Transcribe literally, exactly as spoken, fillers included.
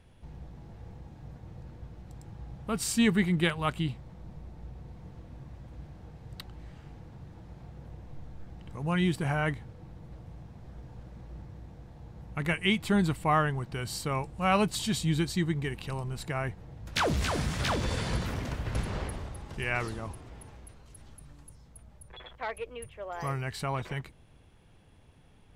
Let's see if we can get lucky. Do I want to use the Hag? I got eight turns of firing with this, so well, let's just use it, see if we can get a kill on this guy. Yeah, there we go. Target neutralized. On an X L, I think.